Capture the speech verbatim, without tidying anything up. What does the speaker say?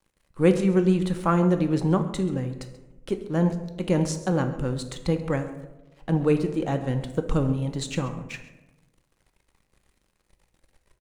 Greatly relieved to find that he was not too late, Kit leant against a lamppost to take breath, and waited the advent of the pony and his charge.